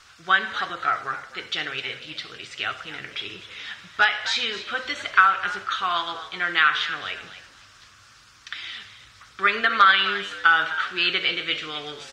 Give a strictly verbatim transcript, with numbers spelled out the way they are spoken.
one public artwork that generated utility scale clean energy, but to put this out as a call internationally. Bring the minds of creative individuals